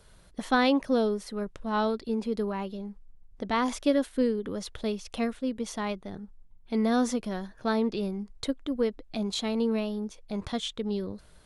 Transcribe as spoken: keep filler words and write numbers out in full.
The fine clothes were plowed into the wagon. The basket of food was placed carefully beside them, and Nausicaa climbed in, took the whip and shining reins, and touched the mule.